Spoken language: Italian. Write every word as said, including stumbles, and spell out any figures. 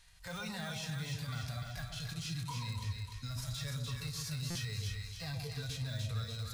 Carolina Arshide viene chiamata la cacciatrice di comete, la sacerdotessa dei cieli e anche la Cinere